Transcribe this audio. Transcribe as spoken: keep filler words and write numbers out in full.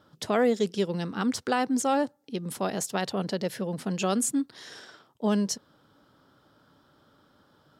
Tory-Regierung im Amt bleiben soll, eben vorerst weiter unter der Führung von Johnson. Und